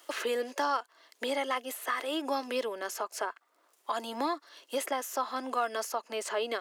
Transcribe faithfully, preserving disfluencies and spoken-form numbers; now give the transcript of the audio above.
Film त मेरा लागि साह्रै गम्भीर हुन सक्छ अनि म यसलाई सहन गर्न सक्ने छैन।